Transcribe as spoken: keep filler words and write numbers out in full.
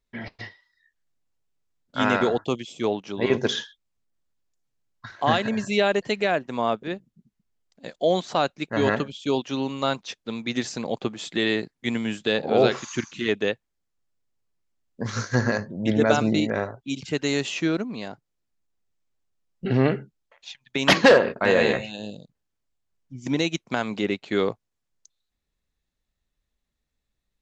Yine bir Ha, otobüs yolculuğu. hayırdır? Ailemi ziyarete geldim abi. E, on saatlik Hı bir hı. otobüs yolculuğundan çıktım. Bilirsin otobüsleri günümüzde, özellikle Of. Türkiye'de. Bir de Bilmez ben bir miyim ya? ilçede yaşıyorum ya. Hı hı. Şimdi benim Ay ay ay. eee, İzmir'e gitmem gerekiyor.